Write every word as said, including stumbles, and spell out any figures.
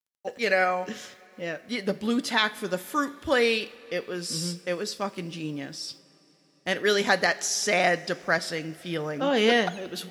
you know, yeah, the blue tack for the fruit plate. It was, mm-hmm. it was fucking genius. And it really had that sad, depressing feeling. Oh, yeah. It was